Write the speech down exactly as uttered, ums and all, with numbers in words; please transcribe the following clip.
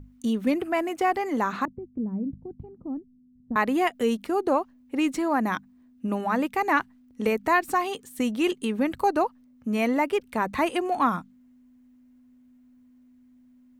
Event manager ᱨᱮᱱ ᱞᱟᱦᱟᱛᱮ ᱠᱞᱟᱭᱮᱱᱴ ᱠᱚ ᱴᱷᱮᱱ ᱠᱷᱚᱱ ᱥᱟᱹᱨᱤᱭᱟᱜ ᱟᱹᱭᱠᱟᱹᱣ ᱫᱚ ᱨᱤᱡᱷᱟᱹᱣᱟᱱᱟᱜ ᱾ ᱱᱚᱶᱟ ᱞᱮᱠᱟᱱᱟᱜ ᱞᱮᱛᱟᱲ ᱥᱟᱹᱦᱤᱡ ᱥᱤᱜᱤᱞ ᱤᱵᱷᱮᱱᱴ ᱠᱚᱫᱚ ᱧᱮᱞ ᱞᱟᱹᱜᱤᱫ ᱠᱟᱛᱷᱟᱭ ᱮᱢᱚᱜᱼᱟ ᱾